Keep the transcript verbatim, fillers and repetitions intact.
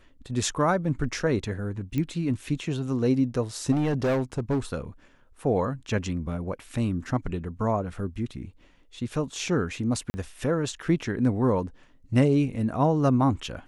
to describe and portray to her the beauty and features of the Lady Dulcinea del Toboso, for, judging by what fame trumpeted abroad of her beauty, she felt sure she must be the fairest creature in the world, nay, in all La Mancha.